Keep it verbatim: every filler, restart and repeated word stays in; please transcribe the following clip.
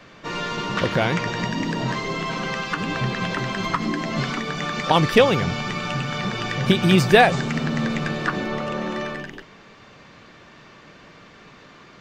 Okay. I'm killing him. He, he's dead.